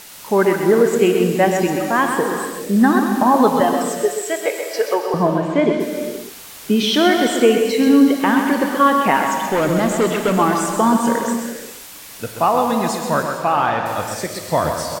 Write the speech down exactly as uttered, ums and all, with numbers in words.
Corded real estate investing classes, not all of them specific to Oklahoma City. Be sure to stay tuned after the podcast for a message from our sponsors. The following is part five of six parts.